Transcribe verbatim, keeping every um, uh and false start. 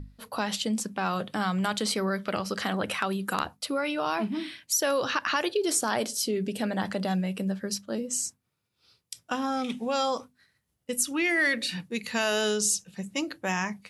questions about um, not just your work, but also kind of like how you got to where you are. Mm-hmm. So h- how did you decide to become an academic in the first place? Um, well, it's weird because if I think back,